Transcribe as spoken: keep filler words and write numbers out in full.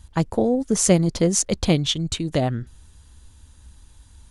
I call the Senator's attention to them.